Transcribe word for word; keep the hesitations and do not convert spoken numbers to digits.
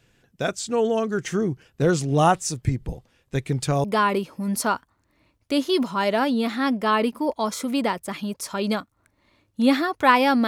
That's no longer true. There's lots of people that can tell. गाडी हुन्छ, त्यही भएर यहाँ गाडीको असुविधा चाहिँ छैन। यहाँ प्राय